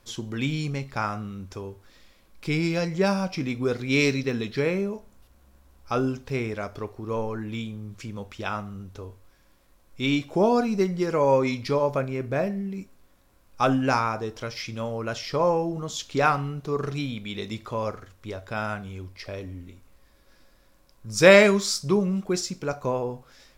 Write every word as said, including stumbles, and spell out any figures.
sublime canto che agli acidi guerrieri dell'Egeo altera procurò l'infimo pianto, e i cuori degli eroi giovani e belli all'Ade trascinò, lasciò uno schianto orribile di corpi a cani e uccelli. Zeus dunque si placò